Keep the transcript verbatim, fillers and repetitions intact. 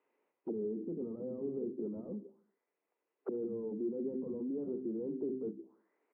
De hecho, que no lo habíamos mencionado, pero vino aquí a Colombia residente y fue